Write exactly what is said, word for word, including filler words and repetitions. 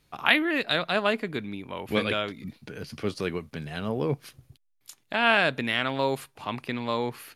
I really, I, I like a good meatloaf. What, and, like, uh, as opposed to like what banana loaf? Uh, banana loaf, pumpkin loaf.